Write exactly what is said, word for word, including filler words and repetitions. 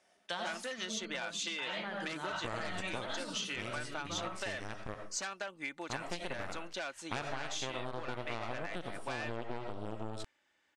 当证人士表示，美国只会具有正式官方身份，相当于部长级的宗教自由大使布朗内来台湾。